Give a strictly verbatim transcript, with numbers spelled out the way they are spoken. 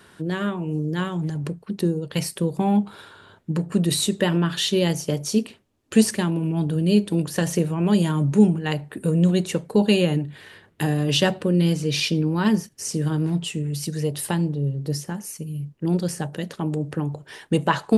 On a, on a, on a beaucoup de restaurants, beaucoup de supermarchés asiatiques, plus qu'à un moment donné. Donc ça, c'est vraiment, il y a un boom. La cu- euh, nourriture coréenne, euh, japonaise et chinoise, si vraiment tu, si vous êtes fan de, de ça, c'est Londres, ça peut être un bon plan, quoi. Mais par contre,